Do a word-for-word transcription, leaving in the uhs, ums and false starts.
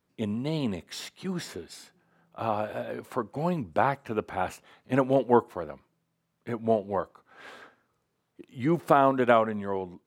inane excuses uh, for going back to the past, and it won't work for them. It won't work. You found it out in your old,